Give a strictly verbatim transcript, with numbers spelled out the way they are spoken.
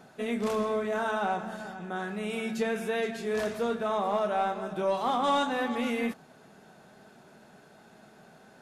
میگویم منی که ذکر تو دارم دعا نمی